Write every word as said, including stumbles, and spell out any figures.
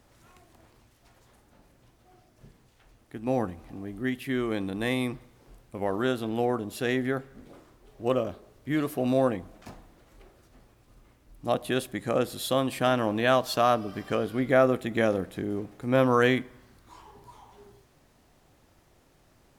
Good morning, and we greet you in the name of our risen Lord and Savior. What a beautiful morning. Not just because the sun's shining on the outside, but because we gather together to commemorate